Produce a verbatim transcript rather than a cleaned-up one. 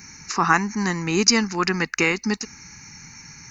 vorhandenen Medien wurde mit Geldmitteln